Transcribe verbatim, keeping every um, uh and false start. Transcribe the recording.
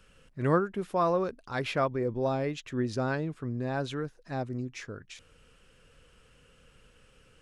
In order to follow it, I shall be obliged to resign from Nazareth Avenue Church.